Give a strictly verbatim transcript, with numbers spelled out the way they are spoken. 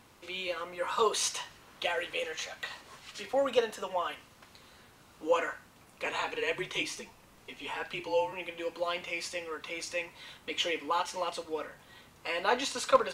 I'm your host, Gary Vaynerchuk. Before we get into the wine, water. Gotta have it at every tasting. If you have people over and you're gonna do a blind tasting or a tasting, make sure you have lots and lots of water. And I just discovered this